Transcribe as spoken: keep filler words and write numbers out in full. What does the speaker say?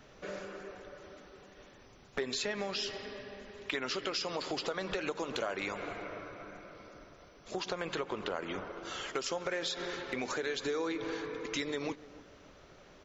Pensemos que nosotros somos justamente lo contrario. Justamente lo contrario. Los hombres y mujeres de hoy tienden mucho